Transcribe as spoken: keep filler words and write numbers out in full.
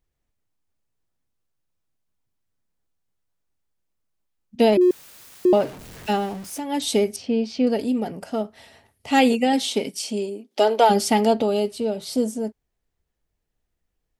对，我呃上个学期修的一门课，他一个学期短短三个多月就有四次。